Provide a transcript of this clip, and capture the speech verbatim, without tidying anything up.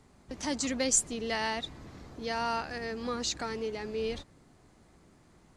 Təcrübə istəyirlər, ya maaş qane eləmir.